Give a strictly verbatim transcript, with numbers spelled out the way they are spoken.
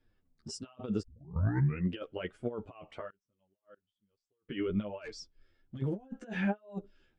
stop at this and get like four Pop-Tarts and a large, you know, Slurpee with no ice. I'm like, what the hell?